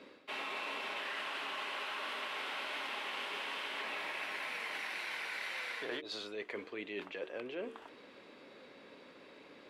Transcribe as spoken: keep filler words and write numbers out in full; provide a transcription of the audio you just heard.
This is the completed jet engine.